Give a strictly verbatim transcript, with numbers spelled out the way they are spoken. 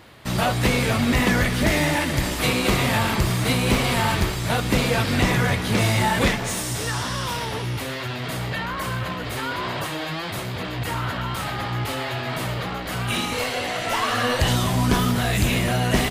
of the American, yeah, yeah, of the American wits.